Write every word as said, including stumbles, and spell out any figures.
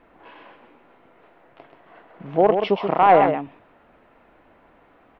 вор чухрая.